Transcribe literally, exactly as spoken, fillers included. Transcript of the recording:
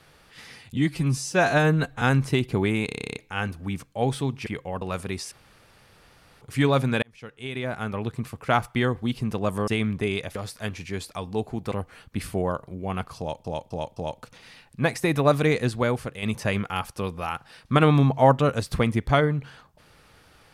You can sit in and take away, and we've also your deliveries. If you live in the Renfrewshire area and are looking for craft beer, we can deliver same day if you just introduced a local dealer before one o'clock, clock, clock, clock. Next day delivery as well for any time after that. Minimum order is twenty pounds.